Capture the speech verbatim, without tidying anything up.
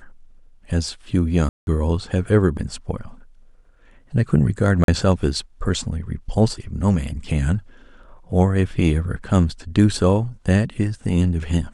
as few young girls have ever been spoiled. And I couldn't regard myself as personally repulsive. No man can. Or if he ever comes to do so, that is the end of him.